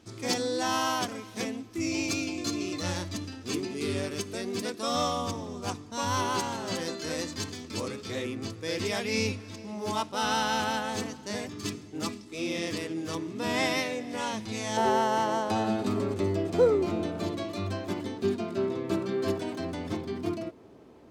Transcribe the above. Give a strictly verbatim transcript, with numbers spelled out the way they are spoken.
Que la Argentina invierten de todas partes, porque imperialismo aparte nos quieren homenajear.